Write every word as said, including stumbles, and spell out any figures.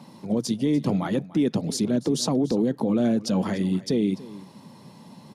我自己同埋一啲嘅同事咧都收到一個咧就係即係